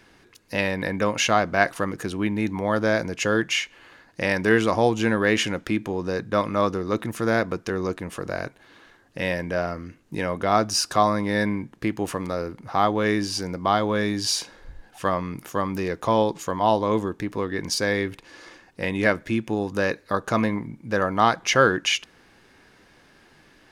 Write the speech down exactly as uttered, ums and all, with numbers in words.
and, and don't shy back from it, because we need more of that in the church. And there's a whole generation of people that don't know they're looking for that, but they're looking for that. And, um, you know, God's calling in people from the highways and the byways, from from the occult, from all over. People are getting saved. And you have people that are coming that are not churched,